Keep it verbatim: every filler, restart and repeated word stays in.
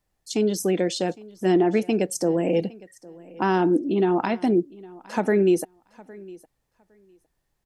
changes leadership, then everything gets delayed. Um, you know, I've been covering these